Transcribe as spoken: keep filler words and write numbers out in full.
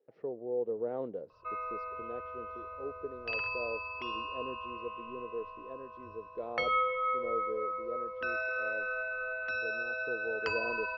natural world around us. It's this connection to opening ourselves to the energies of the universe, the energies of God, you know, the, the energies of the natural world around us,